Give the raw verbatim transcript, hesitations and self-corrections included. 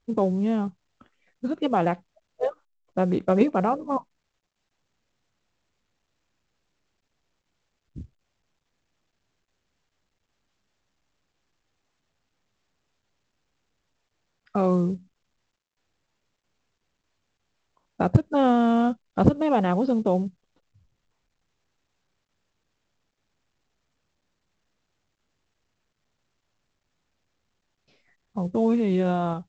Cuối cùng nha, tôi thích cái bài lạc á. bà bị bà biết bài đó đúng không? Ừ, bà thích ờ, bà thích mấy bài nào của Sơn Tùng? Còn tôi thì ờ,